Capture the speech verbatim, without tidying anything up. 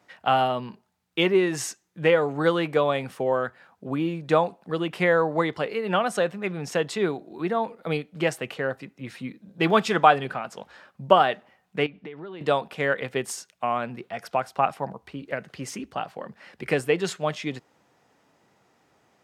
Um, it is, they are really going for, we don't really care where you play. And honestly, I think they've even said too, we don't, I mean, yes, they care if you, if you they want you to buy the new console, but they, they really don't care if it's on the Xbox platform or P, or the P C platform, because they just want you to